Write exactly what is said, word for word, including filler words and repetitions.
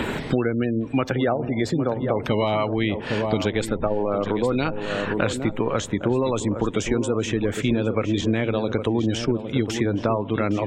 purament material, diguéssim, del, del que va avui doncs, aquesta taula rodona. Es, titu, es titula Les importacions de vaixella fina de vernís negre a la Catalunya Sud i Occidental durant el